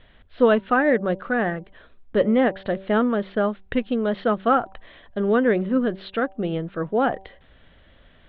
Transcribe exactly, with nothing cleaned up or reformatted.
So I fired my Krag, but next I found myself picking myself up and wondering who had struck me and for what.